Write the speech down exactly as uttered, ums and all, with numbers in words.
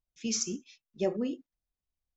edifici i avui